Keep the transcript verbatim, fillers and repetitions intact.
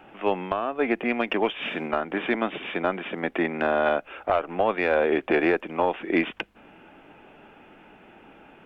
εβδομάδα, γιατί ήμουν και εγώ στη συνάντηση. Ήμουν στη συνάντηση με την uh, αρμόδια εταιρεία, την North East